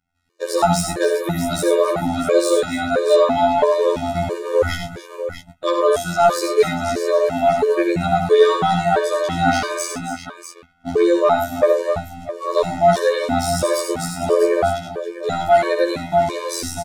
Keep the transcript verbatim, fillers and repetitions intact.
Real life,